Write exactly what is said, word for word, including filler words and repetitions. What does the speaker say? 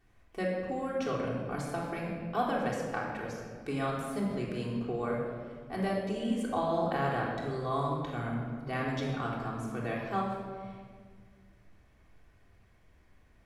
that poor children are suffering other risk factors beyond simply being poor, and that these all add up to long-term damaging outcomes for their health